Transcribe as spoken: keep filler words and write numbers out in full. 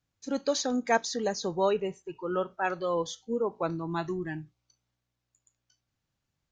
Frutos son cápsulas ovoides de color pardo oscuro cuando maduran.